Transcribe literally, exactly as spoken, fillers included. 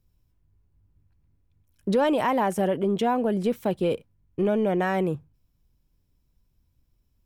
joni alasara ɗum jangol jiffake nonno nane.